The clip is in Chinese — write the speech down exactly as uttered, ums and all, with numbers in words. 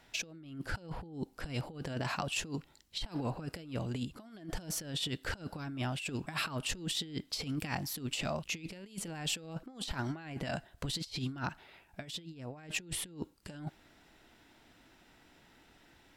说明客户可以获得的好处，效果会更有力。功能特色是客观描述，而好处是情感诉求。举一个例子来说，牧场卖的不是骑马，而是野外住宿跟